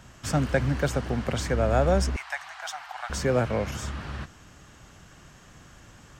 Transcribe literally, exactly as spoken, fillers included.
en tècniques de compressió de dades i tècniques en correcció d'errors.